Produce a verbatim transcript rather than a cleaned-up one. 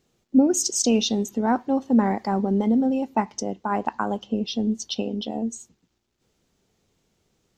Most stations throughout North America were minimally affected by the allocations changes.